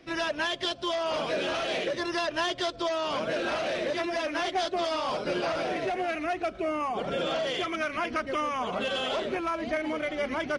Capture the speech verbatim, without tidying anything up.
జగన్ గారి నాయకత్వం, జగన్ గారి నాయకత్వం, జగన్ గారి నాయకత్వం, విజయమ్మ గారి నాయకత్వం, విజయమ్మ గారి నాయకత్వం, వర్ధిల్లాలి జగన్మోహన్ రెడ్డి గారి నాయకత్వం.